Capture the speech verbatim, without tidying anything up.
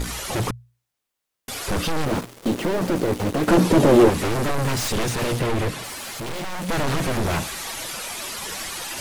時には異教徒と戦ったという伝言が記されている。メーランパラハザンは